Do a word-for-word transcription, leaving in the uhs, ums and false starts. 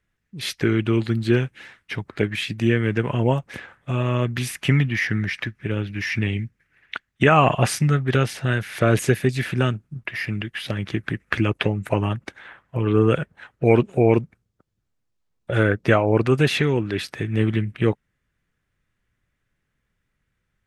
İşte öyle olunca çok da bir şey diyemedim ama aa, biz kimi düşünmüştük biraz düşüneyim. Ya aslında biraz hani felsefeci falan düşündük sanki bir Platon falan. Orada da or, or, evet ya orada da şey oldu işte ne bileyim yok